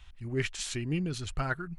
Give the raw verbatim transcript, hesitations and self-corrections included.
You wish to see me, Missus Packard?